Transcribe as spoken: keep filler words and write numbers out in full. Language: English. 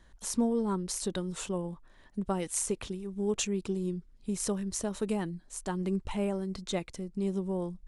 A small lamp stood on the floor, and by its sickly, watery gleam he saw himself again, standing pale and dejected near the wall.